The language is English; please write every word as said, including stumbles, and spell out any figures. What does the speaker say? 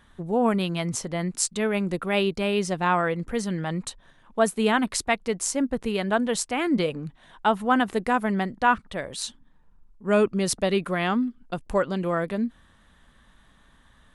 warning incidents during the grey days of our imprisonment was the unexpected sympathy and understanding of one of the government doctors," wrote Miss Betty Graham of Portland, Oregon.